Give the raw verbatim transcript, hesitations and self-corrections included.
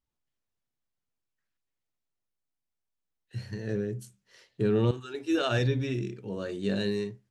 Evet. Ya Ronaldo'nunki de ayrı bir olay yani.